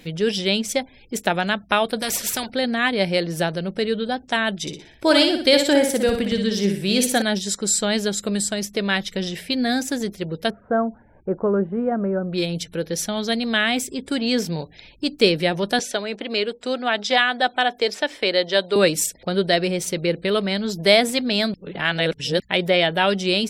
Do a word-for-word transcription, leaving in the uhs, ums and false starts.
de urgência estava na pauta da sessão plenária realizada no período da tarde. Porém, o texto recebeu pedidos de vista nas discussões das comissões temáticas de Finanças e Tributação, Ecologia, Meio Ambiente e Proteção aos Animais e Turismo, e teve a votação em primeiro turno adiada para terça-feira, dia dois, quando deve receber pelo menos dez emendas. A ideia da audiência